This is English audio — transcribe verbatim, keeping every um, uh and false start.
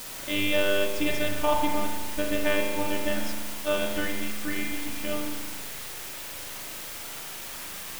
A uh, T S N coffee mug because it had one events uh, during the pre-mission show.